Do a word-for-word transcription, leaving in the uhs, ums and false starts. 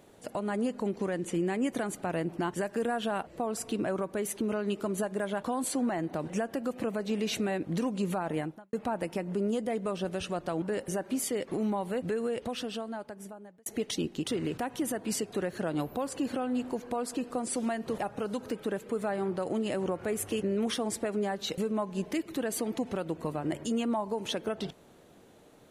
Ona niekonkurencyjna, nietransparentna, zagraża polskim, europejskim rolnikom, zagraża konsumentom. Dlatego wprowadziliśmy drugi wariant. Na wypadek, jakby nie daj Boże weszła ta, by zapisy umowy były poszerzone o tak zwane bezpieczniki, czyli takie zapisy, które chronią polskich rolników, polskich konsumentów, a produkty, które wpływają do Unii Europejskiej, muszą spełniać wymogi tych, które są tu produkowane i nie mogą przekroczyć